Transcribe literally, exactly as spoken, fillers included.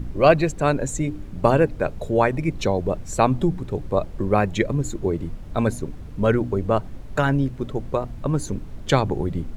ꯔꯥꯖꯁꯊꯥꯟ ꯑꯁꯤ ꯚꯥꯔꯠꯇ ꯈ꯭ꯋꯥꯏꯗꯒꯤ ꯆꯥꯎꯕ ꯁꯥꯝꯇꯨ ꯄꯨꯊꯣꯛꯄ ꯔꯥꯖ꯭ꯌ ꯑꯃꯁꯨ ꯑꯣꯏꯔꯤ ꯑꯃꯁꯨꯡ ꯃꯔꯨꯑꯣꯏꯕ ꯀꯥꯅꯤ ꯄꯨꯊꯣꯛꯄ ꯑꯃꯁꯨꯡ ꯆꯥꯕ ꯑꯣꯏꯔꯤ꯫